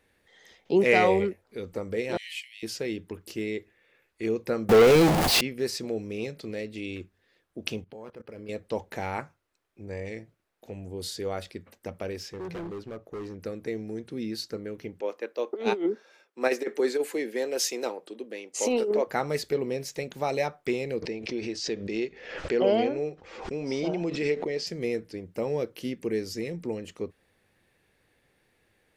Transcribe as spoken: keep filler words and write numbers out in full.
Então, É, eu também acho isso aí, porque eu também tive esse momento, né, de o que importa pra mim é tocar, né? Como você, eu acho que tá parecendo que é a uhum, mesma coisa, então tem muito isso também, o que importa é tocar. uhum, Mas depois eu fui vendo assim, não, tudo bem, importa sim, tocar, mas pelo menos tem que valer a pena, eu tenho que receber pelo é menos um, um mínimo de certo. reconhecimento. Então aqui, por exemplo, onde que eu